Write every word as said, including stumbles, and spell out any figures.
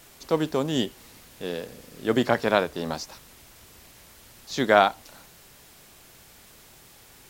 人々に、えー、呼びかけられていました。主が